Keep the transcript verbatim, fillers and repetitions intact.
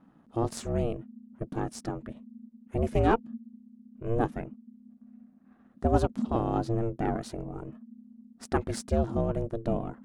All serene, replied Stumpy. Anything up? Nothing. There was a pause, an embarrassing one, Stumpy still holding the door.